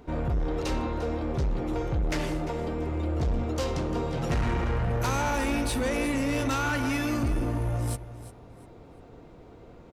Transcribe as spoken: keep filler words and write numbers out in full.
I ain't trading my youth.